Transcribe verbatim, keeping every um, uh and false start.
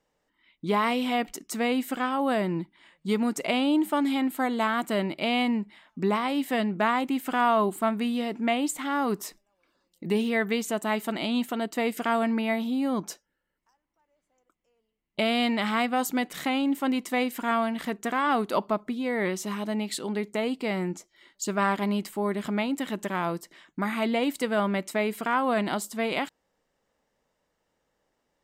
Jij hebt twee vrouwen. Je moet één van hen verlaten en blijven bij die vrouw van wie je het meest houdt. De Heer wist dat hij van één van de twee vrouwen meer hield. En hij was met geen van die twee vrouwen getrouwd op papier. Ze hadden niks ondertekend. Ze waren niet voor de gemeente getrouwd. Maar hij leefde wel met twee vrouwen als twee echt.